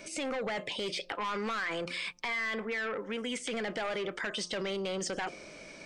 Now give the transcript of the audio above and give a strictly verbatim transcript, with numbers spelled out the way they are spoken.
single web page online, and we're releasing an ability to purchase domain names without